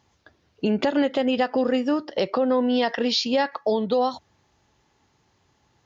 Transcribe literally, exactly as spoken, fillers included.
Interneten irakurri dut ekonomia krisiak hondoa jo duela.